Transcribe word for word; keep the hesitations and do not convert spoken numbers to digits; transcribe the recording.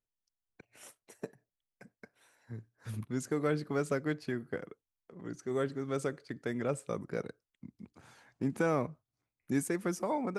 Por isso que eu gosto de conversar contigo, cara. Por isso que eu gosto de conversar contigo, tá engraçado, cara. Então, isso aí foi só uma